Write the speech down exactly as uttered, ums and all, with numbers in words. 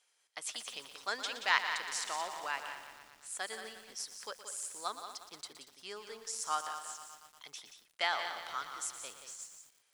As he came plunging back to the stalled wagon, suddenly his foot slumped into the yielding sawdust, and he fell upon his face.